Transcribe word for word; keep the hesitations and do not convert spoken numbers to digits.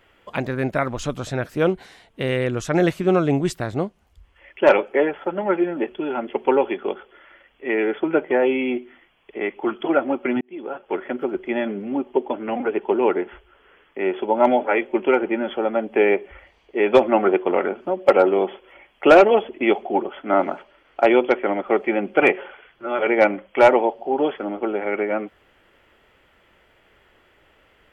Antes de entrar vosotros en acción, eh, los han elegido unos lingüistas, ¿no? Claro, esos nombres vienen de estudios antropológicos. Eh, resulta que hay eh, culturas muy primitivas, por ejemplo, que tienen muy pocos nombres de colores. Eh, supongamos, hay culturas que tienen solamente eh, dos nombres de colores, ¿no? Para los claros y oscuros, nada más. Hay otras que a lo mejor tienen tres, ¿no? Agregan claros, oscuros, y a lo mejor les agregan